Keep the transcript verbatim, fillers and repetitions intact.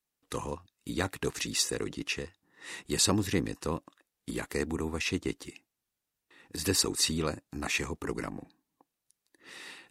toho, jak dobří jste rodiče, je samozřejmě to, jaké budou vaše děti. Zde jsou cíle našeho programu.